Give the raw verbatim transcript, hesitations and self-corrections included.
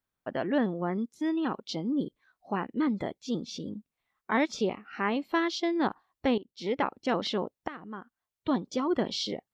我的论文资料整理缓慢地进行，而且还发生了被指导教授大骂断交的事。